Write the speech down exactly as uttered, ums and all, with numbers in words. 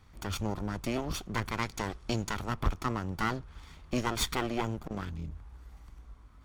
dels normatius de caràcter interdepartamental i dels que li encomanin.